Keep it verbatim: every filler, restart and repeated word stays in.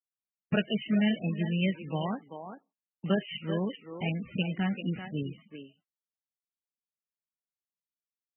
Professional Engineers Board, Birch Road and Sengkang Eastway.